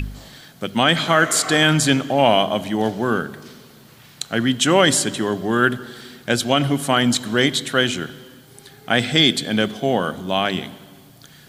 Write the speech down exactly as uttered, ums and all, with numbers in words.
But my heart stands in awe of your word. I rejoice at your word as one who finds great treasure. I hate and abhor lying.